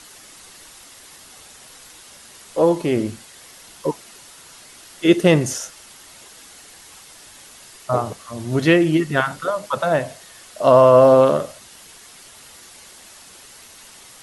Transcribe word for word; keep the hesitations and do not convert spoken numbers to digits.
Okay. ओ Athens. हाँ, हाँ, मुझे ये ध्यान था, पता है? अ